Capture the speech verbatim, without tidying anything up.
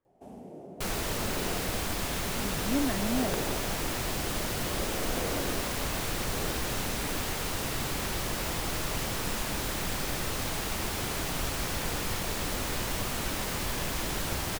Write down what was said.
Дина, нет.